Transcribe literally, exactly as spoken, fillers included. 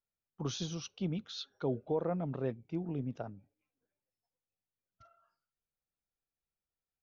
Processos químics que ocorren amb reactiu limitant.